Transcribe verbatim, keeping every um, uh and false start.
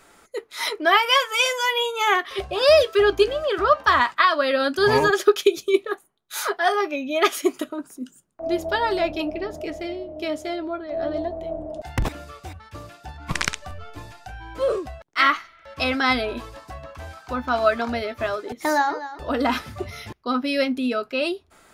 ¡No hagas eso, niña! ¡Ey! Pero tiene mi ropa. Ah, bueno, entonces ¿Oh? haz lo que quieras. Haz lo que quieras entonces. Dispárale a quien creas que sea, que sea el morde. Adelante. Uh. Ah, hermane. Por favor, no me defraudes. Hello. Hola. Confío en ti, ¿ok?